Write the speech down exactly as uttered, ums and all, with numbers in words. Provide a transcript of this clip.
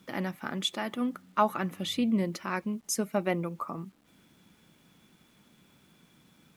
einer Veranstaltung auch an verschiedenen Tagen zur Verwendung kommen.